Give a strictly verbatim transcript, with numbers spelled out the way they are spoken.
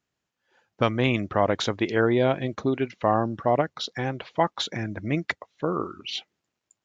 The main products of the area included farm products and fox and mink furs.